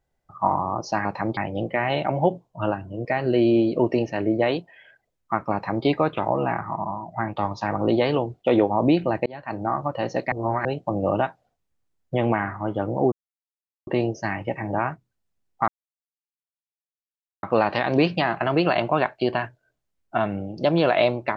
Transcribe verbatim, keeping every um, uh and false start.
Họ xài thậm chí những cái ống hút hoặc là những cái ly, ưu tiên xài ly giấy, hoặc là thậm chí có chỗ là họ hoàn toàn xài bằng ly giấy luôn, cho dù họ biết là cái giá thành nó có thể sẽ cao ngon với phần nhựa đó, nhưng mà họ vẫn ưu tiên xài cái thằng đó. Hoặc, hoặc là theo anh biết nha, anh không biết là em có gặp chưa ta. Ờm, giống như là em cầm